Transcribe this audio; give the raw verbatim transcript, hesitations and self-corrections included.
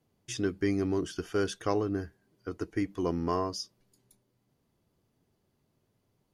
of being amongst the first colony of the people on Mars.